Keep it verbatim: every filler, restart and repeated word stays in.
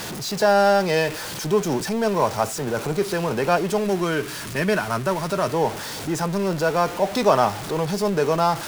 시장의 주도주 생명과가 같습니다. 그렇기 때문에 내가 이 종목을 매매를 안 한다고 하더라도 이 삼성전자가 꺾이거나 또는 훼손되거나